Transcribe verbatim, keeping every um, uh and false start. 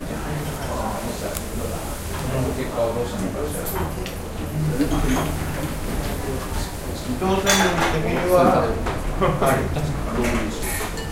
結果をどうしたのかしら。伊藤専務的には、はい、